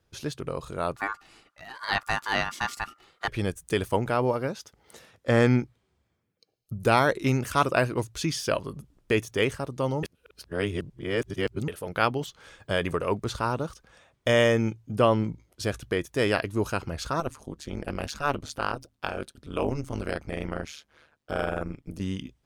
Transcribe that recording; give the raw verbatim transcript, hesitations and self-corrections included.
beslist door de Hoge Raad. Heb je het telefoonkabelarrest. En daarin gaat het eigenlijk over precies hetzelfde. P T T gaat het dan om. Je hebt telefoonkabels, uh, die worden ook beschadigd. En dan zegt de P T T, ja, ik wil graag mijn schade vergoed zien. En mijn schade bestaat uit het loon van de werknemers um, die